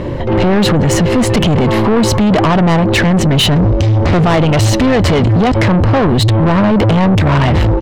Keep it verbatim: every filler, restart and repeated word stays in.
Pairs with a sophisticated four-speed automatic transmission, providing a spirited yet composed ride and drive.